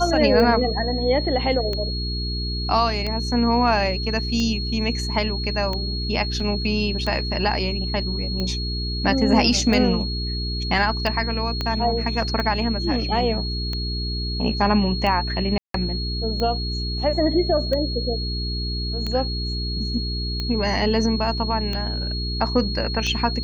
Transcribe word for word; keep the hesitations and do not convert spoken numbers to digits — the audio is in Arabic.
اصلا من, يعني ال- من انا الانميات اللي حلوه برضه. اه يعني حاسه ان هو كده في في ميكس حلو كده، وفي اكشن وفي مش عارف، لا يعني حلو يعني، ما تزهقيش امم منه. امم يعني أنا اكتر حاجه اللي هو بتاع ان هو ايوه. حاجه اتفرج عليها ما ازهقش أمم، منها، ايوه يعني فعلا ممتعه تخليني اكمل. بالظبط. تحس ان في سسبنس كده. بالظبط. يبقى لازم بقى طبعا اخد ترشيحاتك